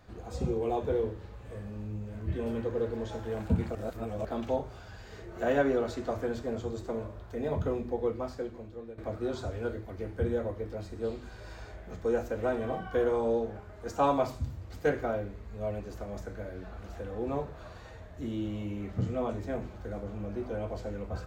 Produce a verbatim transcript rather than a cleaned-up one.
Ha sido igualado, pero en el último momento creo que hemos ampliado un poquito el campo. Y ahí ha habido las situaciones que nosotros también teníamos que ver un poco más el control del partido, sabiendo que cualquier pérdida, cualquier transición nos podía hacer daño, ¿no? Pero estaba más cerca, del, igualmente estaba más cerca del cero uno y pues una maldición, pegamos un maldito y no pasa, yo lo pasé.